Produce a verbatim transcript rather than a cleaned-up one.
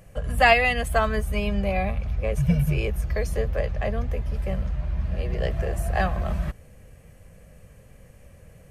Zaira and Osama's name there. If you guys can see, it's cursive, but I don't think you can. Maybe like this. I don't know.